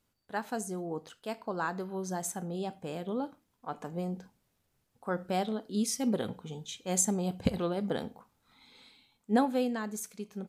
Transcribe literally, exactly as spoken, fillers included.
Para fazer o outro que é colado, eu vou usar essa meia pérola, ó, tá vendo? Cor pérola, e isso é branco, gente. Essa meia pérola é branco. Não veio nada escrito no